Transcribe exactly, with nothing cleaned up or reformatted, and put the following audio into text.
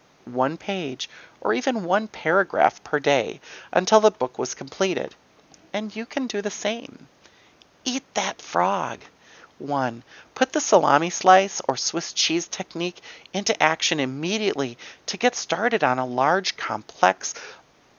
one page, or even one paragraph per day until the book was completed. And you can do the same. Eat that frog. one. Put the salami slice or Swiss cheese technique into action immediately to get started on a large, complex,